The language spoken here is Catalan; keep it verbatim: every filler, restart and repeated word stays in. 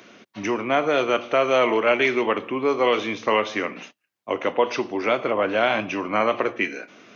Jornada adaptada a l'horari d'obertura de les instal·lacions, el que pot suposar treballar en jornada partida.